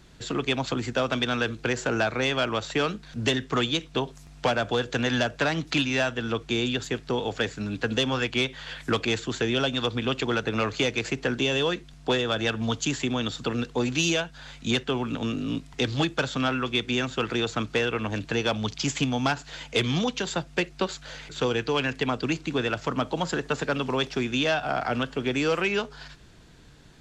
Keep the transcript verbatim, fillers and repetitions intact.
Eso es lo que hemos solicitado también a la empresa, la reevaluación del proyecto para poder tener la tranquilidad de lo que ellos, cierto, ofrecen. Entendemos de que lo que sucedió el año dos mil ocho con la tecnología que existe al día de hoy puede variar muchísimo, y nosotros hoy día, y esto es, un, un, es muy personal lo que pienso, el río San Pedro nos entrega muchísimo más en muchos aspectos, sobre todo en el tema turístico y de la forma como se le está sacando provecho hoy día a, a nuestro querido río.